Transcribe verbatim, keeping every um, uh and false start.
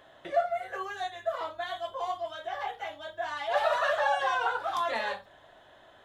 ยังไม่รู้เลยเนี่ยถามแม่กับพ่อก่อนว่าจะให้แต่งวันไหนแก